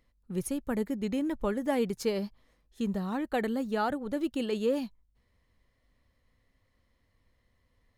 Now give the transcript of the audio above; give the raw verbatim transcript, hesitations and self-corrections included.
விசைப்படகு திடீர்னு பழுதாயிடுச்சே, இந்த ஆழ்கடல்ல யாரும் உதவிக்கு இல்லையே.